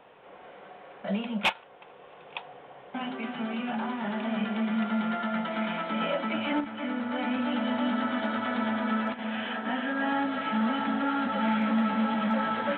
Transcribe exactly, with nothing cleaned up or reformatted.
Panini. Right before your eyes, it begins to rain. As a lamp in the morning,